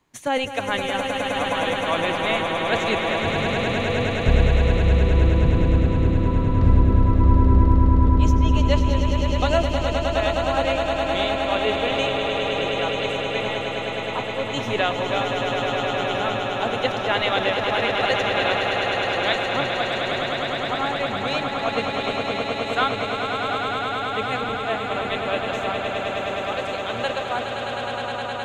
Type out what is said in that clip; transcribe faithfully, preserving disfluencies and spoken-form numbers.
सारी कहानियाँ हमारे कॉलेज में प्रचलित हैं। इसलिए के जस्ट बगल हमारे मेन कॉलेज बिल्डिंग आप देख सकते हैं, आपको दिख ही रहा होगा। हम अभी जस्ट जाने वाले हमारे कॉलेज की तरफ। हमारे मेन कॉलेज बिल्डिंग सामने देखने को मिलता है। हमारा मेन कॉलेज के सामने कॉलेज के अंदर का